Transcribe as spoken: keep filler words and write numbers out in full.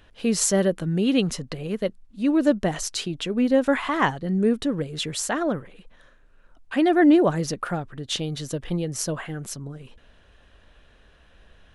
He said at the meeting today that you were the best teacher we'd ever had and moved to raise your salary. I never knew Isaac Cropper to change his opinions so handsomely.